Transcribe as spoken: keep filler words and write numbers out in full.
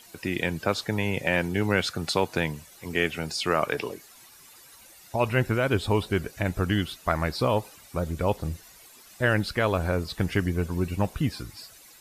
in Tuscany and numerous consulting engagements throughout Italy. I'll Drink to That is hosted and produced by myself, Levy Dalton. Aaron Scala has contributed original pieces.